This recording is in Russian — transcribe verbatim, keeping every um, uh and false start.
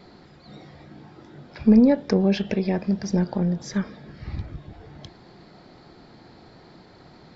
Мне тоже приятно познакомиться.